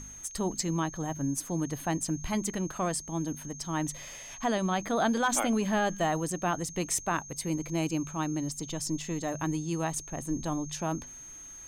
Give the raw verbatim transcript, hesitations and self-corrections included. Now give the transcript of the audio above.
Let's talk to Michael Evans, former Defence and Pentagon correspondent for The Times. Hello, Michael. And the last Hi. thing we heard there was about this big spat between the Canadian Prime Minister Justin Trudeau and the U S President Donald Trump.